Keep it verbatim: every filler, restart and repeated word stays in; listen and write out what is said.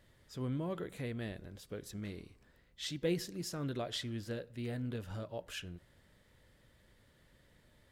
So when Margaret came in and spoke to me, she basically sounded like she was at the end of her option.